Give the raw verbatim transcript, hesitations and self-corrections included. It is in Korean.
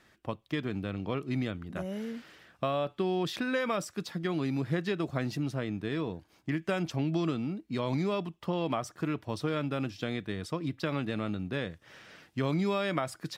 벗게 된다는 걸 의미합니다. 네. 아, 또 실내 마스크 착용 의무 해제도 관심사인데요. 일단 정부는 영유아부터 마스크를 벗어야 한다는 주장에 대해서 입장을 내놨는데 영유아의 마스크